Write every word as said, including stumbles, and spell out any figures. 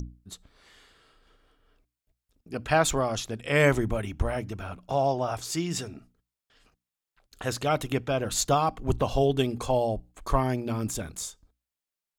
The pass rush that everybody bragged about all off season has got to get better. Stop with the holding call crying nonsense.